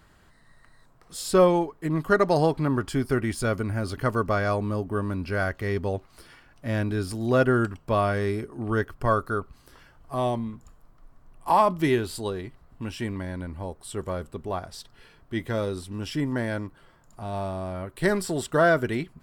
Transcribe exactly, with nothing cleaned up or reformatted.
So, Incredible Hulk number two thirty-seven has a cover by Al Milgrom and Jack Abel, and is lettered by Rick Parker. Um, obviously, Machine Man and Hulk survived the blast, because Machine Man uh, cancels gravity